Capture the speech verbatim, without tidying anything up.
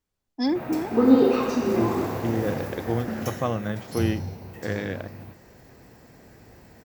Uhum. E é, é como a gente tá falando, né? A gente foi. É,